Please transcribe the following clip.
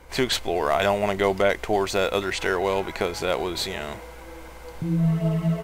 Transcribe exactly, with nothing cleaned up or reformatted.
to explore. I don't want to go back towards that other stairwell because that was, you know,